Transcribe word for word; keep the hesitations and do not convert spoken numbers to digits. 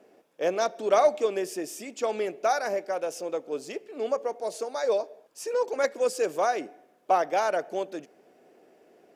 É natural que eu necessite aumentar a arrecadação da COSIP numa proporção maior. Senão, como é que você vai pagar a conta de